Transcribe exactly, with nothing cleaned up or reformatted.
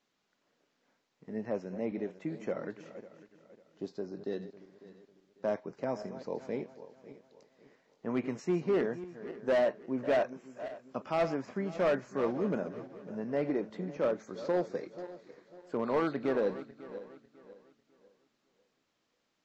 and it has a negative two charge, just as it did back with calcium sulfate. And we can see here that we've got a positive three charge for aluminum and a negative two charge for sulfate. So in order to get a